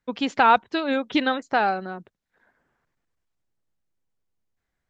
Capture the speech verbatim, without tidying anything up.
O que está apto e o que não está, né?